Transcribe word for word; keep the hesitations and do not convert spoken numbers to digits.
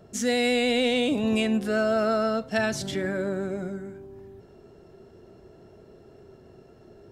Sing in the pasture.